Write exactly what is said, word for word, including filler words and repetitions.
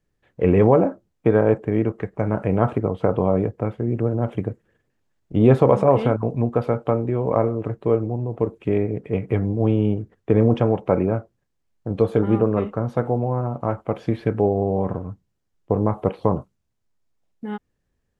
el ébola, que era este virus que está en, A- en África, o sea, todavía está ese virus en África. Y eso ha pasado, o sea, Ok. nu- nunca se expandió al resto del mundo porque es, es muy, tiene mucha mortalidad. Entonces el Ah, virus no ok. alcanza como a, a esparcirse por, por más personas.